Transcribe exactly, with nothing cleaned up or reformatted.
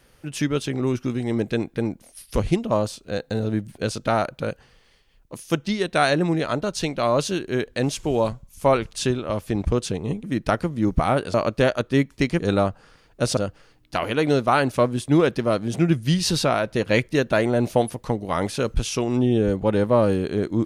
typer af teknologisk udvikling, men den, den forhindrer os, at vi, altså der, der, fordi at der er alle mulige andre ting, der også øh, ansporer folk til at finde på ting, ikke? Vi, der kan vi jo bare, altså, og, der, og det, det kan, eller, altså, der er jo heller ikke noget i vejen for, hvis nu, at det var, hvis nu det viser sig, at det er rigtigt, at der er en eller anden form for konkurrence og personlig, uh, whatever, uh,